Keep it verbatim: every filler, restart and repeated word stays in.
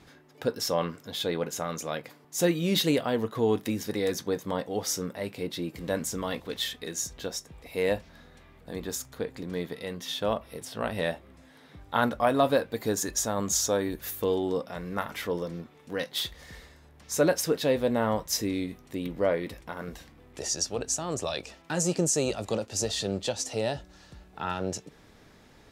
put this on and show you what it sounds like. So usually I record these videos with my awesome A K G condenser mic, which is just here. Let me just quickly move it into shot. It's right here. And I love it because it sounds so full and natural and rich. So let's switch over now to the Rode, and this is what it sounds like. As you can see, I've got it positioned just here, and